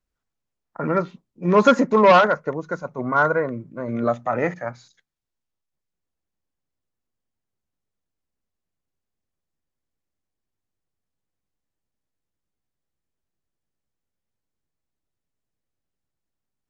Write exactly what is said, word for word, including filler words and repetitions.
Al menos, no sé si tú lo hagas, que busques a tu madre en, en las parejas.